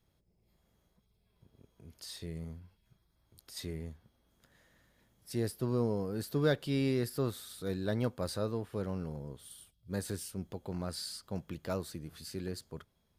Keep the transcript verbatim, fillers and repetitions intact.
Sí, sí. Sí, estuve, estuve aquí estos, el año pasado fueron los meses un poco más complicados y difíciles por